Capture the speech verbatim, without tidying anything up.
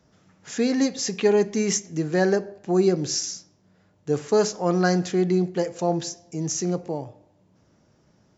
Phillip Securities developed Poems the first online trading platforms in Singapore